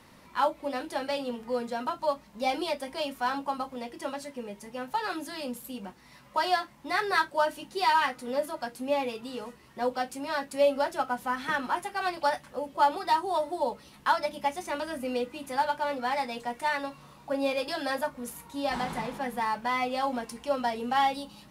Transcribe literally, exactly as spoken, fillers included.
au kuna mtu ambaye ni mgonjwa, ambapo jamii inatakiwa ifahamu kwamba kuna kitu ambacho kimetokea. Mfano mzuri msiba. Kwa hiyo namna ya kuwafikia watu, unaweza ukatumia redio na ukatumia watu wengi, watu wakafahamu, hata kama ni kwa, kwa muda huo huo au dakika chache ambazo zimepita, labda kama ni baada ya dakika tano, kwenye redio mnaanza kusikia taarifa za habari au matukio mbalimbali.